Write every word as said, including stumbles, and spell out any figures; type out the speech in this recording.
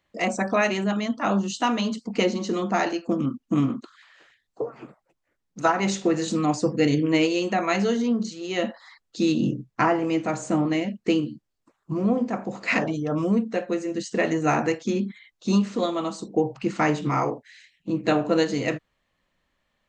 essa clareza mental, justamente porque a gente não está ali com, com, com várias coisas no nosso organismo, né? E ainda mais hoje em dia que a alimentação, né, tem muita porcaria, muita coisa industrializada que, que inflama nosso corpo, que faz mal. Então, quando a gente, é